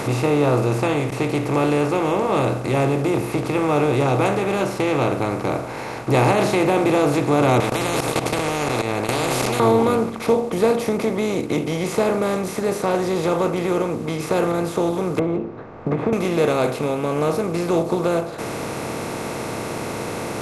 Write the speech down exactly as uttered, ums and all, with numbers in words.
bir şey yaz desen yüksek ihtimalle yazamam ama yani bir fikrim var. Ya bende biraz şey var kanka. Ya her şeyden birazcık var abi. Biraz fikrim var yani. Alman çok güzel çünkü bir e, bilgisayar mühendisi de sadece Java biliyorum, bilgisayar mühendisi oldum değil. Bütün dillere hakim olman lazım. Biz de okulda